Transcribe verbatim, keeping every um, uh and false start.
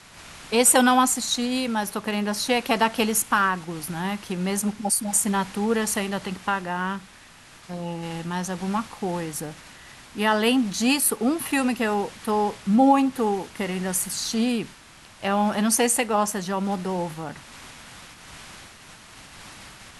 Esse eu não assisti, mas tô querendo assistir, que é daqueles pagos, né? Que mesmo com a sua assinatura, você ainda tem que pagar é, mais alguma coisa. E além disso, um filme que eu tô muito querendo assistir é um, eu não sei se você gosta de Almodóvar.